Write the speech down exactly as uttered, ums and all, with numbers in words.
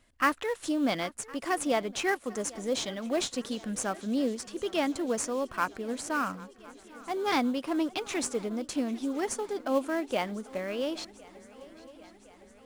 After a few minutes, because he had a cheerful disposition and wished to keep himself amused, he began to whistle a popular song. And then, becoming interested in the tune, he whistled it over again with variations.